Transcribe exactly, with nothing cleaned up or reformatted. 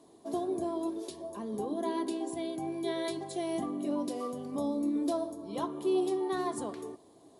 Allora disegna il cerchio del mondo, gli occhi, il naso.